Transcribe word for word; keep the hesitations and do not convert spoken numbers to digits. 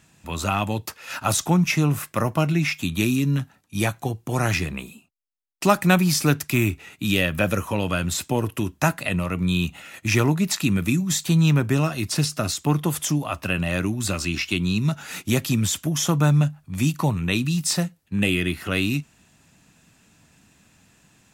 po závod a skončil v propadlišti dějin jako poražený. Tlak na výsledky je ve vrcholovém sportu tak enormní, že logickým vyústěním byla i cesta sportovců a trenérů za zjištěním, jakým způsobem výkon nejvíce, nejrychleji